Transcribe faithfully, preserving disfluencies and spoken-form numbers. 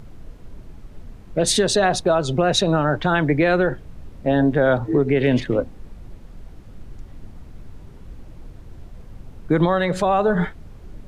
Let's just ask God's blessing on our time together, and uh, we'll get into it. Good morning, Father.